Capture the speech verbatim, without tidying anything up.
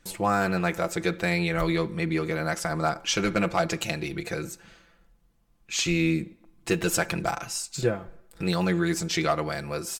one, and like that's a good thing, you know, you'll maybe you'll get it next time. That should have been applied to Candy because she did the second best. Yeah. And the only reason she got a win was